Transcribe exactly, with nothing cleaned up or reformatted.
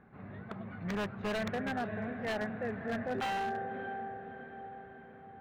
మీరు వచ్చారంటే నేను అక్కడ గ్యారంటీ తెలుసు అంటే